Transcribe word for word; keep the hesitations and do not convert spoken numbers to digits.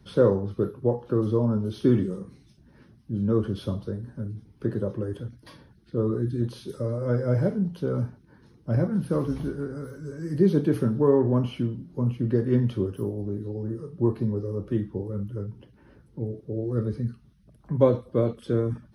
themselves, but what goes on in the studio. You notice something and pick it up later. So it, it's uh, I, I haven't uh, I haven't felt it. Uh, it is a different world once you once you get into it. All the all the working with other people and, and all, all everything. But but. Uh,